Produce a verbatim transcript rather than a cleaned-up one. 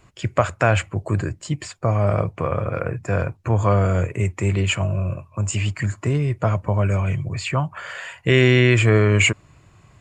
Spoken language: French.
qui partage beaucoup de tips par, par- de- pour euh, aider les gens en difficulté par rapport à leurs émotions. Et je, je